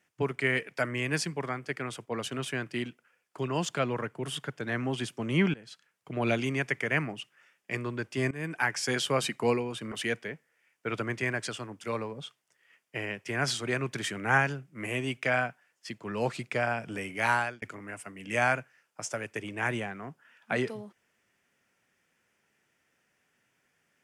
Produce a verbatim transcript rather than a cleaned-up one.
porque también es importante que nuestra población estudiantil conozca los recursos que tenemos disponibles, como la línea Te Queremos, en donde tienen acceso a psicólogos y siete, pero también tienen acceso a nutriólogos, eh, tienen asesoría nutricional, médica, psicológica, legal, de economía familiar, hasta veterinaria, ¿no? Hay, todo.